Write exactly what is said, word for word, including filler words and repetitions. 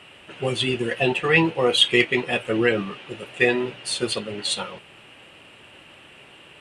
was either entering or escaping at the rim with a thin, sizzling sound.